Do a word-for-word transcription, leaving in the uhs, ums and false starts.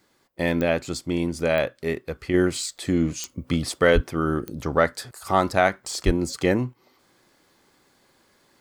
And that just means that it appears to be spread through direct contact, skin to skin.